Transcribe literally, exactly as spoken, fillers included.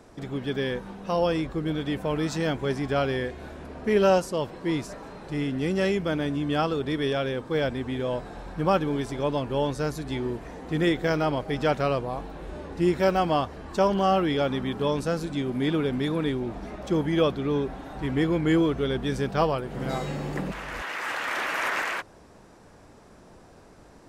ဒီခုဖြစ်တဲ့ Hawaii Community Foundation ကဖွဲ့စည်းထားတဲ့ Pillars of Peace ဒီငြိမ်းချမ်းရေးဗန္ဒန်ကြီးများလို့အဓိပ္ပာယ်ရတဲ့အဖွဲ့ကနေပြီးတော့မြန်မာဒီမိုကရေစီခေါင်းဆောင်ဒေါ်အောင်ဆန်းစုကြည်ကိုဒီနေ့အခမ်းအနားမှာဖိတ်ကြားထားတာပါဒီအခမ်းအနားမှာကျောင်းသားတွေကနေပြီးဒေါ်အောင်ဆန်းစုကြည်ကိုမေးလို့တဲ့မေးခွန်းတွေကိုကြိုပြီးတော့သူတို့ဒီမေးခွန်းမေးဖို့အတွက်လည်းပြင်ဆင်ထားပါတယ်ခင်ဗျာ